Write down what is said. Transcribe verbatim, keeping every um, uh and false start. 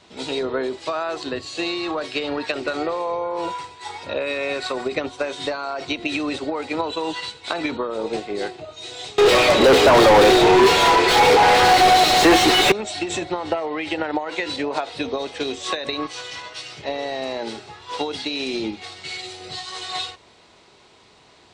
Here very fast. Let's see what game we can download. Uh, so we can test the G P U is working also. Angry Bird over here. Let's download it. Since, since this is not the original market, you have to go to settings and put the